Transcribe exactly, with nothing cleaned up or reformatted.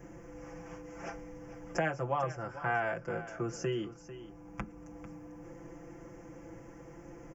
That was hard to see.